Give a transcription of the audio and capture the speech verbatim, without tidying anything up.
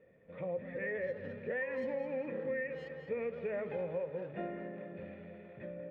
Compare gambles with the devil.